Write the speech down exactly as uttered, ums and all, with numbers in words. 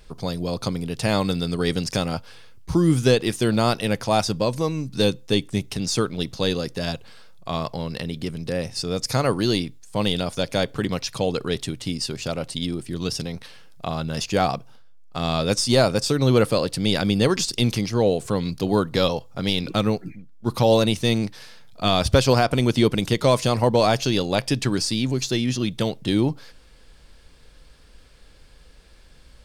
were playing well coming into town, and then the Ravens kind of prove that if they're not in a class above them, that they, they can certainly play like that uh, on any given day. So that's kind of really funny enough. That guy pretty much called it right to a T. So shout out to you if you're listening. Uh, nice job. Uh, that's yeah, that's certainly what it felt like to me. I mean, they were just in control from the word go. I mean, I don't recall anything uh, special happening with the opening kickoff. John Harbaugh actually elected to receive, which they usually don't do.